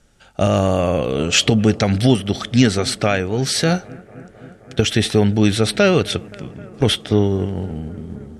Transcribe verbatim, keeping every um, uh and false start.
чтобы там воздух не застаивался, потому что если он будет застаиваться, просто